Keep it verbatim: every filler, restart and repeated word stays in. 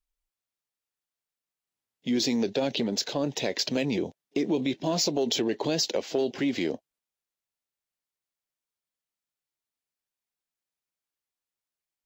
Using the document's context menu, it will be possible to request a full preview.